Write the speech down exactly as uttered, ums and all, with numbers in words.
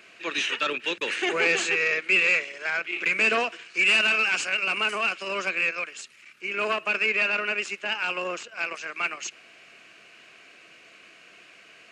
Por disfrutar un poco. Pues eh, mire, la, primero iré a dar la, la mano a todos los acreedores y luego aparte iré a dar una visita a los, a los hermanos.